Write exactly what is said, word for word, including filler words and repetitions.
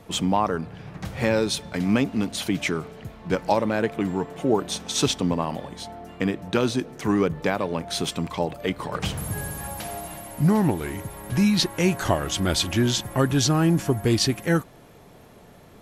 Modern has a maintenance feature that automatically reports system anomalies, and it does it through a data link system called A C A R S. Normally, these A C A R S messages are designed for basic air